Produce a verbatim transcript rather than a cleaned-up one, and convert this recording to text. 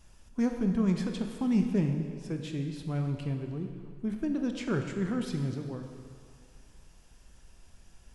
"We have been doing such a funny thing," said she, smiling candidly. "We've been to the church, rehearsing, as it were."